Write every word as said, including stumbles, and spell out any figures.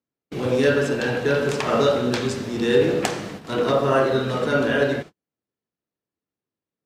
ونيابة عن كافة أعضاء المجلس الإداري أن أظهر إلى المقام العالي